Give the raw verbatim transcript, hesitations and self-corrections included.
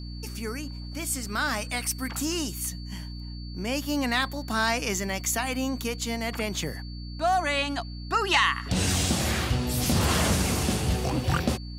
Fury, this is my expertise. Making an apple pie is an exciting kitchen adventure. Boring. Booyah!